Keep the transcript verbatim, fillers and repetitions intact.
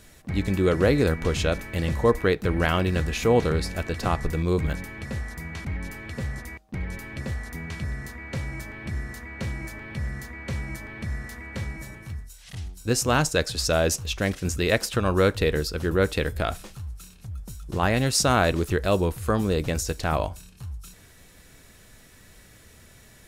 You can do a regular push-up and incorporate the rounding of the shoulders at the top of the movement. This last exercise strengthens the external rotators of your rotator cuff. Lie on your side with your elbow firmly against a towel.